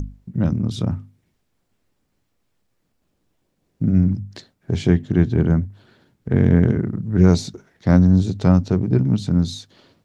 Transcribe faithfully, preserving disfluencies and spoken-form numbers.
yanınıza. Hmm, teşekkür ederim. Ee, biraz kendinizi tanıtabilir misiniz?